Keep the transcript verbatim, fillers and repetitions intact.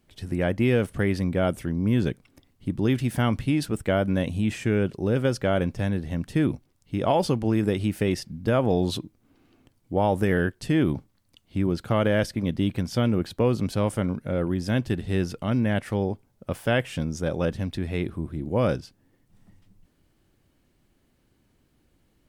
to the idea of praising God through music. He believed he found peace with God and that he should live as God intended him to. He also believed that he faced devils while there, too. He was caught asking a deacon's son to expose himself and uh, resented his unnatural affections that led him to hate who he was.